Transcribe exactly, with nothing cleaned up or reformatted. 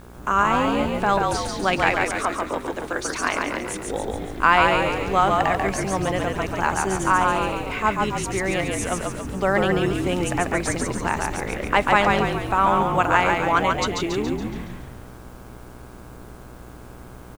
I felt like I was comfortable for the first time in school. I love every single minute of my classes. I have the experience of learning new things every single class period. I finally found what I wanted to do.